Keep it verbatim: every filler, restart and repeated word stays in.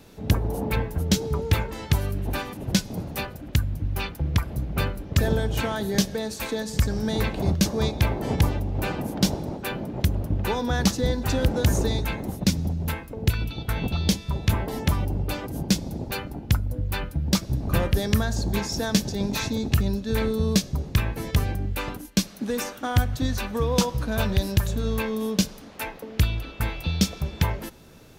Tell her try your best just to make it quick. Woman tend to the sick. Cause there must be something she can do. This heart is broken in two.